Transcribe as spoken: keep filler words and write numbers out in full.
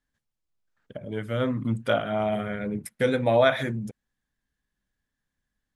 يعني فاهم انت، آه، يعني بتتكلم مع واحد